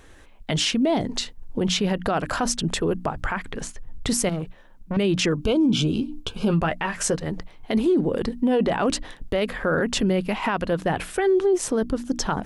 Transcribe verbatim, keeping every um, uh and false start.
And she meant, when she had got accustomed to it by practice, to say Major Benjy to him by accident, and he would, no doubt, beg her to make a habit of that friendly slip of the tongue.